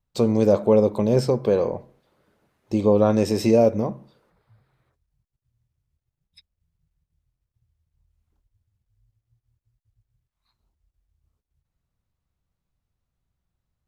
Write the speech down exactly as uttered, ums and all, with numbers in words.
Estoy muy de acuerdo con eso, pero digo, la necesidad, ¿no?